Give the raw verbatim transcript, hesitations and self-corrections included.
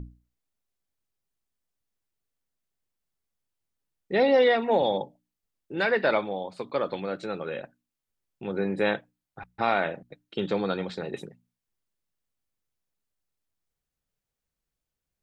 いやいやいや、もう、慣れたらもうそこから友達なので、もう全然、はい、緊張も何もしないですね。